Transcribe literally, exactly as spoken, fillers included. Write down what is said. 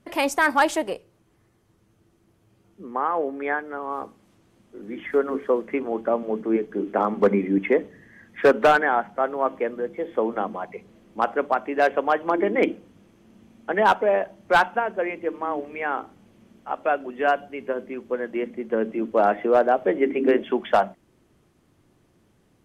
ખેંચતાણ હોઈ શકે? મા ઉમિયાના વિશ્વનું સૌથી મોટામાં મોટું એક ધામ બની રહ્યું છે. શ્રદ્ધા અને આસ્થાનું આ કેન્દ્ર છે સૌના માટે, માત્ર પાટીદાર સમાજ માટે નહીં. અને આપણે પ્રાર્થના કરીએ કે મા ઉમિયા આપણા ગુજરાતની ધરતી ઉપર અને દેશની ધરતી ઉપર આશીર્વાદ આપે, જેથી કરીને સુખ શાંતિ